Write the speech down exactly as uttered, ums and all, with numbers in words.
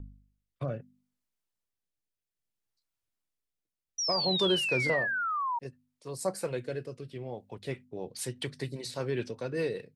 はい。あ、本当ですか。じゃあ、えっと、サクさんが行かれた時も、こう結構積極的に喋るとかで、